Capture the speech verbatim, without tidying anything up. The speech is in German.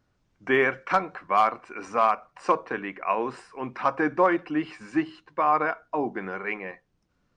Der Tankwart sah zottelig aus und hatte deutlich sichtbare Augenringe.